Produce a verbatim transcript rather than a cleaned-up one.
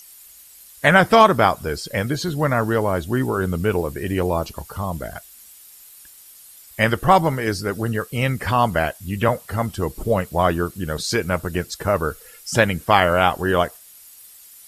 And I thought about this, and this is when I realized we were in the middle of ideological combat. And the problem is that when you're in combat, you don't come to a point while you're, you know, sitting up against cover, sending fire out, where you're like,